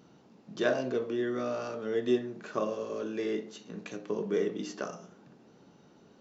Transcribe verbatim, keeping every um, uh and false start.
Jalan Gembira Meridian College and Keppel Bay Vista